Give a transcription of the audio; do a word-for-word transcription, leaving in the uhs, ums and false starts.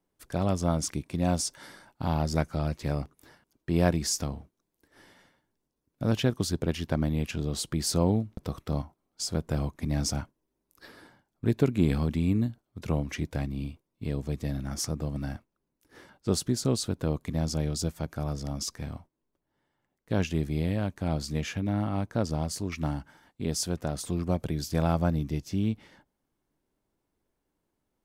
kalazánsky kňaz a zakladateľ piaristov. Na začiatku si prečítame niečo zo spisov tohto svätého kňaza. V liturgii hodín v druhom čítaní je uvedené nasledovné. Zo spisov svätého kňaza Jozefa Kalazánskeho. Každý vie, aká vznešená a aká záslužná je svätá služba pri vzdelávaní detí